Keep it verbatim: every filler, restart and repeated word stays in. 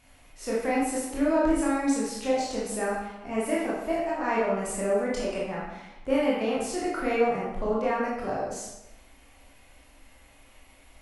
Sir Francis threw up his arms and stretched himself as if a fit of idleness had overtaken him, then advanced to the cradle and pulled down the clothes.